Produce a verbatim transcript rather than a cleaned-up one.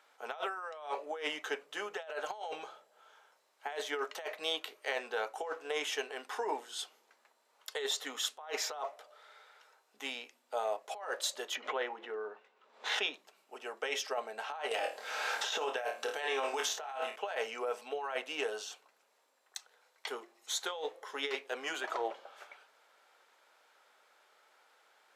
Another uh, way you could do that at home, as your technique and uh, coordination improves, is to spice up the uh, parts that you play with your feet, with your bass drum and hi-hat, so that depending on which style you play, you have more ideas to still create a musical